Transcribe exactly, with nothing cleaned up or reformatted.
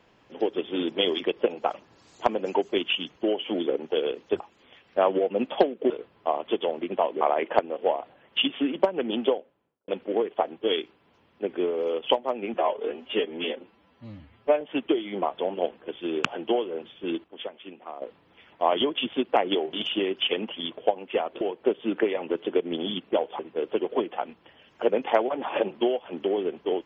或者是没有一个政党，他们能够背弃多数人的这个。那我们透过啊这种领导人来看的话，其实一般的民众可能不会反对那个双方领导人见面，嗯，但是对于马总统，可是很多人是不相信他的啊，尤其是带有一些前提框架或各式各样的这个民意调查的这个会谈，可能台湾很多很多人都